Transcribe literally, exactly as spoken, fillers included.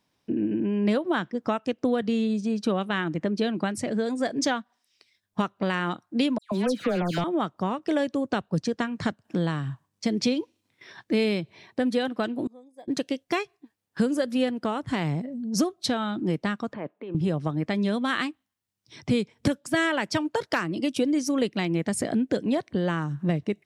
nếu mà cứ có cái tour đi, đi chùa Ba Vàng thì Tâm Trí Hoàn Quán sẽ hướng dẫn cho. Hoặc là đi một ngôi chùa nào đó mà có cái nơi tu tập của chư tăng thật là chân chính, thì Tâm Trí Hoàn Quán cũng hướng dẫn cho cái cách hướng dẫn viên có thể giúp cho người ta có thể tìm hiểu và người ta nhớ mãi. Thì thực ra là trong tất cả những cái chuyến đi du lịch này, người ta sẽ ấn tượng nhất là về cái